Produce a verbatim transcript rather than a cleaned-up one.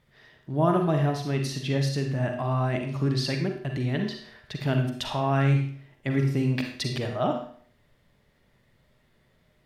One of my housemates suggested that I include a segment at the end to kind of tie everything together.